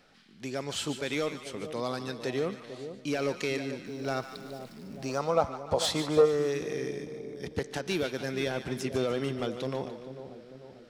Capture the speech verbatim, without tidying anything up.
digamos, superior, sobre todo al año anterior, y a lo que, la, digamos, las posibles expectativas que tendrías al principio de la misma, el tono